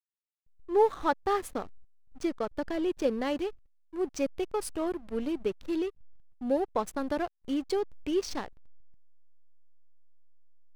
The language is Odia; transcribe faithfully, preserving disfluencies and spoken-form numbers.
ମୁଁ ହତାଶ ଯେ ଗତକାଲି ଚେନ୍ନାଇରେ ମୁଁ ଯେତେକ ଷ୍ଟୋର୍ ବୁଲି ଦେଖିଲି, ମୋ ପସନ୍ଦର ଇଜୋଦ୍ ଟି ସାର୍ଟ